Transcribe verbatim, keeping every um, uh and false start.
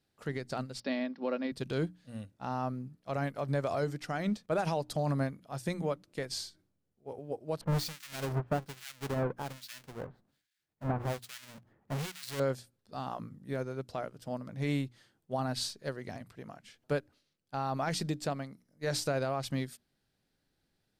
cricket to understand what I need to do. Mm. Um, I don't. I've never overtrained, but that whole tournament, I think what gets what, what's missing from that is the fact that you know Adam Zampa was in that whole tournament, and he deserved um, you know the, the player of the tournament. He won us every game pretty much. But um, I actually did something yesterday that asked me if